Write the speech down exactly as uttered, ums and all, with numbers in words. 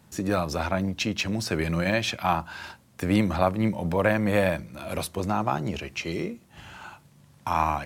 si dělal v zahraničí, čemu se věnuješ a tvým hlavním oborem je rozpoznávání řeči a